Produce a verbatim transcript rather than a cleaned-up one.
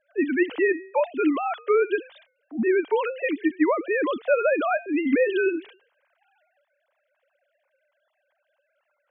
They to make kids, bombs and blackbirds. They was born at ten fifty-one p m on Saturday night and he measures.